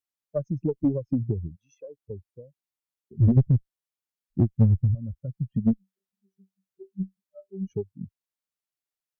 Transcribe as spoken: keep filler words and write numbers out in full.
Patrzysz lepiej naszej głowy. Dzisiaj w Polsce dieta jest narysowana w taki, czyli